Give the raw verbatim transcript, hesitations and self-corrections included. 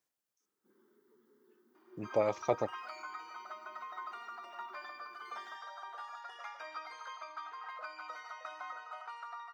انت في خطر.